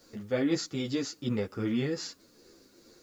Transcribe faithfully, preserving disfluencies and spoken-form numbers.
at various stages in their careers